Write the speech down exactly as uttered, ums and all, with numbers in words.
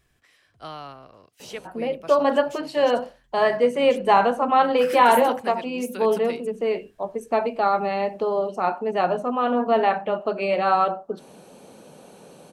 अ, chef कोई नहीं नहीं, तो पसंद मतलब कुछ पसंद पड़ता। अ, जैसे ज्यादा सामान लेके आ रहे हो, आप पुस्तक काफी बोल रहे हो कि जैसे ऑफिस का भी काम है तो साथ में ज्यादा सामान होगा, लैपटॉप वगैरह और कुछ